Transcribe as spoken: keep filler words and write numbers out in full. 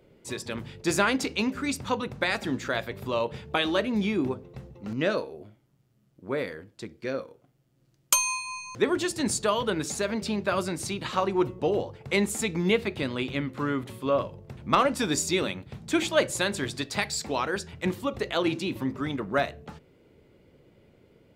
system designed to increase public bathroom traffic flow by letting you know where to go. They were just installed in the seventeen thousand seat Hollywood Bowl and significantly improved flow. Mounted to the ceiling, tush light sensors detect squatters and flip the L E D from green to red.